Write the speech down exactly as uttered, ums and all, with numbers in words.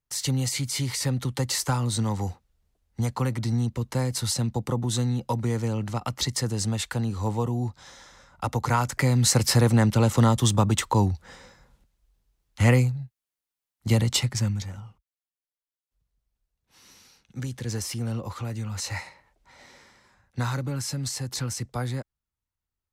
tři měsících jsem tu teď stál znovu. Několik dní poté, co jsem po probuzení objevil třicet dva zmeškaných hovorů a po krátkém srdcerevném telefonátu s babičkou. Harry, dědeček zemřel. Vítr zesílil, ochladilo se. Nahrbil jsem se, třel si paže